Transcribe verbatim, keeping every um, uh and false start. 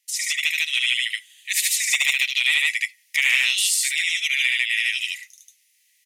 Sindicato del Niño es un sindicato tolerante creado saliendo del alrededor.